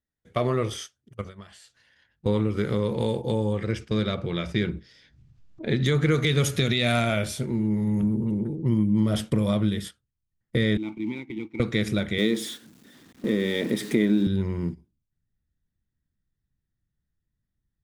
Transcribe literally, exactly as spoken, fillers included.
Vamos los, los demás o, los de- o- o- o el resto de la población. Eh, Yo creo que hay dos teorías mm, más probables. Eh, la primera, que yo creo que es la que es, eh, es que el,